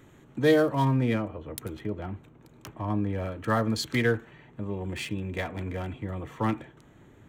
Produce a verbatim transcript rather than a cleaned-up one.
there on the, uh, I'll put his heel down, on the uh, driving the speeder, and the little machine Gatling gun here on the front.